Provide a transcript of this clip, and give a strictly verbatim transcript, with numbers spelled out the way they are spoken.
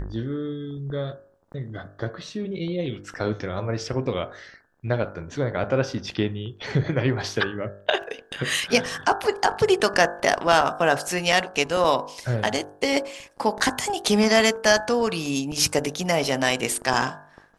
自分がなんか学習に エーアイ を使うっていうのはあんまりしたことがなかったんですが、なんか新しい知見になりましたね、今。いや、アプリ、アプリとかっては、ほら、普通にあるけど、はい。あれって、こう、型に決められた通りにしかできないじゃないですか。